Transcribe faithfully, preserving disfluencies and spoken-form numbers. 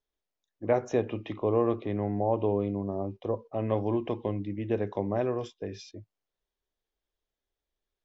Grazie a tutti coloro che in un modo o in un altro hanno voluto condividere con me loro stessi.